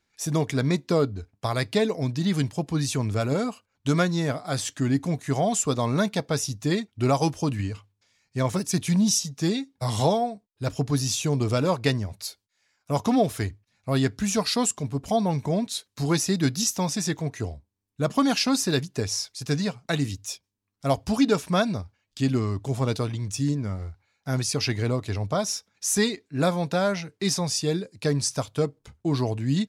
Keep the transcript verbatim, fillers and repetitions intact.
C'est donc la méthode par laquelle on délivre une proposition de valeur de manière à ce que les concurrents soient dans l'incapacité de la reproduire. Et en fait, cette unicité rend la proposition de valeur gagnante. Alors comment on fait ? Alors il y a plusieurs choses qu'on peut prendre en compte pour essayer de distancer ses concurrents. La première chose, c'est la vitesse, c'est-à-dire aller vite. Alors pour Reid Hoffman, qui est le cofondateur de LinkedIn, euh, investisseur chez Greylock et j'en passe, c'est l'avantage essentiel qu'a une start-up aujourd'hui